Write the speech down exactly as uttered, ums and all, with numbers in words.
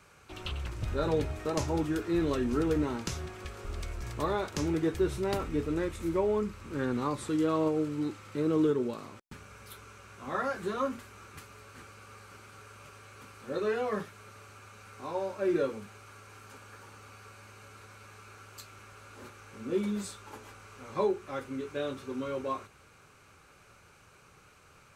That'll, that'll hold your inlay really nice. Alright, I'm going to get this one out, get the next one going, and I'll see y'all in a little while. Alright, John. There they are. All eight of them. And these, I hope I can get down to the mailbox.